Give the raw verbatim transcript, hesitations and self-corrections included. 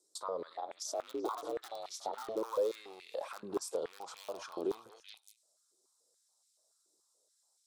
مستعمل يعني، بس عايز عارف انت الاستعمال اللي هو ايه، حد استخدمه شهر شهرين